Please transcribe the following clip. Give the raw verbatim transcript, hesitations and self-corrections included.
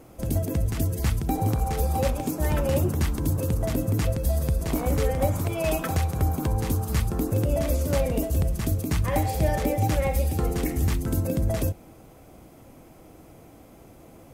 It is smiling. And when I say it is smiling, I'll show this magic trick.